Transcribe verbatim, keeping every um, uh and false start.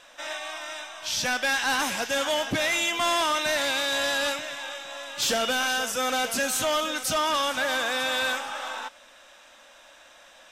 شب عهد و پیمانه، شب حضرت سلطانه.